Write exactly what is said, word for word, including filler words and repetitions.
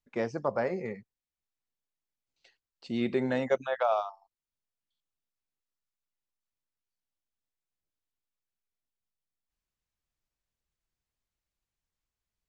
कैसे पता है ये? चीटिंग नहीं करने का।